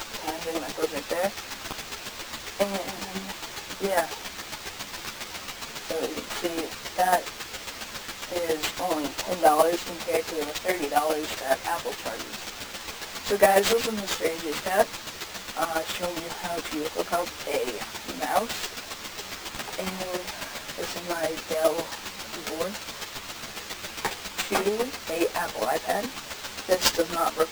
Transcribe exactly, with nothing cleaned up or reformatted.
And we're going to put it there. And yeah, so you see that is only ten dollars compared to the thirty dollars that Apple charges. So guys, those are the strangest steps, uh, showing you how to hook up a mouse. And this is my Dell keyboard to a Apple iPad. This does not